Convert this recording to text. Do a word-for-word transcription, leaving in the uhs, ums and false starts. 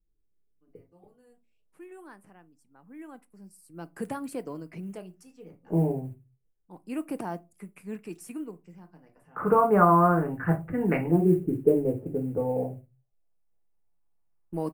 네, 너는 훌륭한 사람이지만 훌륭한 축구 선수지만 그 당시에 너는 굉장히 찌질했다. 어. 어, 이렇게 다 그, 그렇게 지금도 그렇게 생각하니까 사람. 그러면 같은 맥락일 수 있겠네 지금도. 뭐